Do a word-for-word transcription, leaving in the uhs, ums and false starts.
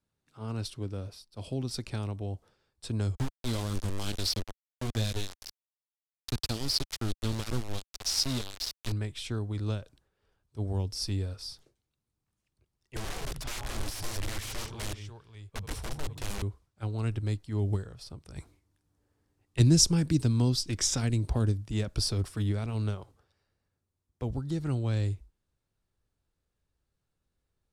honest with us, to hold us accountable, to know who we are and remind us of who that is, to tell us the truth no matter what, to see us and make sure we let the world see us. And we're going to talk about this here shortly, shortly, but before we do, I wanted to make you aware of something. And this might be the most exciting part of the episode for you, I don't know. But we're giving away